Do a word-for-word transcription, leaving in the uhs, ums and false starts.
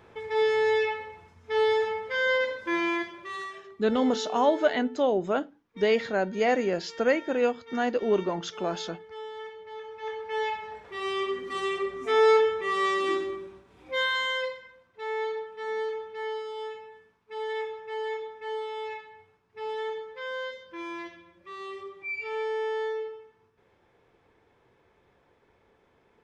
De nûmers elve en tolve degradearje streekrjocht nei de oergangsklasse.